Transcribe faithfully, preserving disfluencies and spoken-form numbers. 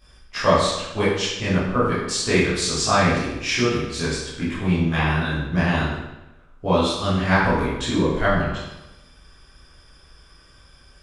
trust which, in a perfect state of society, should exist between man and man, was unhappily too apparent.